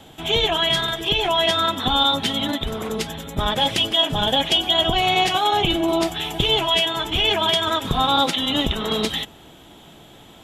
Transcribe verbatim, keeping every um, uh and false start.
Here I am, here I am, how do you do? Mother finger, mother finger, where are you? Here I am, here I am, how do you do?